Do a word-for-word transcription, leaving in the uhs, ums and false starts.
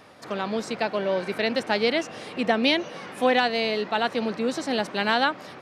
Con la música, con los diferentes talleres y también fuera del Palacio Multiusos, en la explanada.